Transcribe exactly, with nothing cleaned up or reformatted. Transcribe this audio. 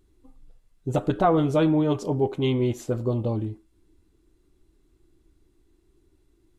Zapytałem, zajmując obok niej miejsce w gondoli.